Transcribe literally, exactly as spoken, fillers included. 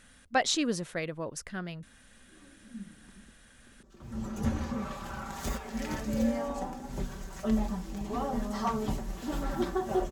But she was afraid of what was coming.